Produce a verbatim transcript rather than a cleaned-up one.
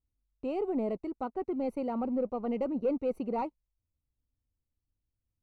தேர்வு நேரத்தில் பக்கத்து மேசையில் அமர்ந்திருப்பவனிடம் ஏன் பேசுகிறாய்?